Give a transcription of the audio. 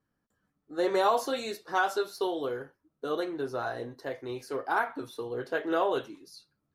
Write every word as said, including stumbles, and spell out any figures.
They may also use passive solar building design techniques or active solar technologies.